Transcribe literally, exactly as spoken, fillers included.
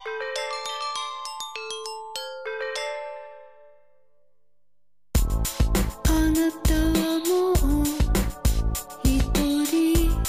あなたはもう一人